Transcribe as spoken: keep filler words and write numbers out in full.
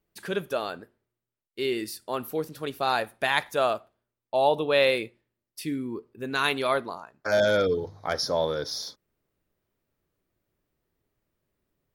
could have done is on fourth and twenty-five, backed up all the way to the nine-yard line. Oh, I saw this.